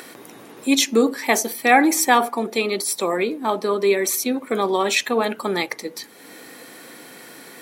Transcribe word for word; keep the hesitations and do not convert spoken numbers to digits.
Each book has a fairly self-contained story, although they are still chronological and connected.